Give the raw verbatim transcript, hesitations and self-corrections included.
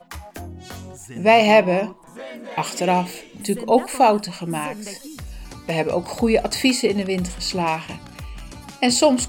Wij hebben achteraf natuurlijk ook fouten gemaakt. We hebben ook goede adviezen in de wind geslagen. En soms